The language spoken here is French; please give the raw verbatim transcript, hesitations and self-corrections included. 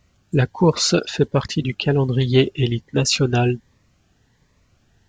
La course fait partie du calendrier élite national.